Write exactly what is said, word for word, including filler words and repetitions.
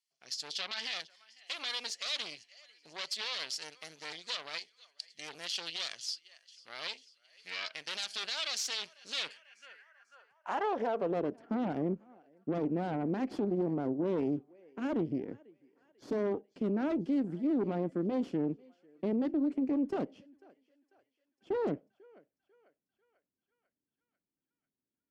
I still shake my hand. Hey, my name is Eddie. What's yours? And, and there you go, right? The initial yes, right? Yeah. And then after that, I say, look, I don't have a lot of time right now. I'm actually on my way out of here. So can I give you my information and maybe we can get in touch? Sure.